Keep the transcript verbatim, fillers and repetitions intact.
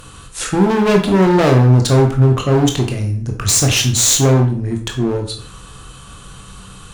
Through an irregular lane that opened and closed again, the procession slowly moved towards her.